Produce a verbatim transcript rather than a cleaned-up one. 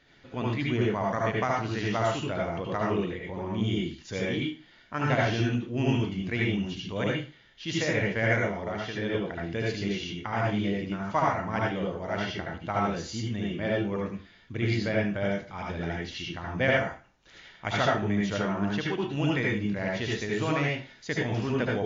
contribuie cu aproape patruzeci la sută la totalul economiei țării, angajând unul din trei muncitori și se referă la orașele, localitățile și ariile din afara marilor orașe capitală Sydney, Melbourne, Brisbane, Perth, Adelaide și Canberra. Așa cum menționam la început, multe dintre aceste zone se confruntă cu o